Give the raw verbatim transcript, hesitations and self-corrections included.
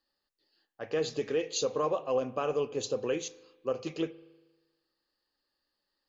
Aquest decret s'aprova a l'empara del que estableix l'article